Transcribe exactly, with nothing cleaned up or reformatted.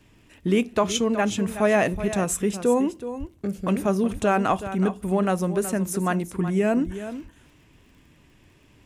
legt doch schon ganz schön Feuer in Peters Richtung mhm. und versucht dann auch die Mitbewohner so ein bisschen zu manipulieren.